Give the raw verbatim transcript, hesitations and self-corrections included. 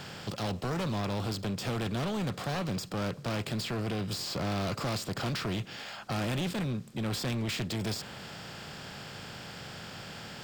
Alberta model has been touted not only in the province but by conservatives uh, across the country, uh, and even, you know, saying we should do this